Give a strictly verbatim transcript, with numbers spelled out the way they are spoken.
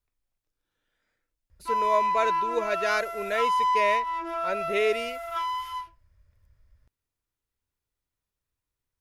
दस नवम्बर दू हजार उन्नैस केँ अन्धेरी